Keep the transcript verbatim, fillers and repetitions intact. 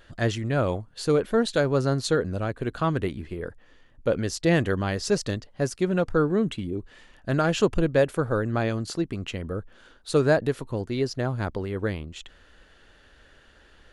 as you know, so at first I was uncertain that I could accommodate you here. But Miss Dander, my assistant, has given up her room to you, and I shall put a bed for her in my own sleeping chamber, so that difficulty is now happily arranged."